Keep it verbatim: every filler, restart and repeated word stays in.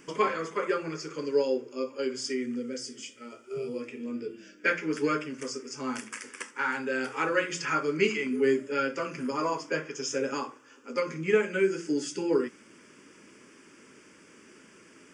I was quite, I was quite young when I took on the role of overseeing the message uh, uh, work in London. Becca was working for us at the time, and uh, I'd arranged to have a meeting with uh, Duncan, but I'd asked Becca to set it up. Now, Duncan, you don't know the full story.